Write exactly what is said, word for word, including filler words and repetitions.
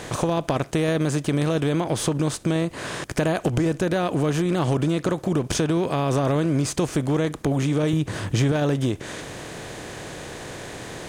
Taková partie mezi těmihle dvěma osobnostmi, které obě teda uvažují na hodně kroků dopředu a zároveň místo figurek používají živé lidi.